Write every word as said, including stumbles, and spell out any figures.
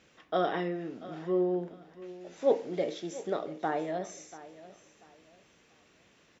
uh, I will hope that she's not biased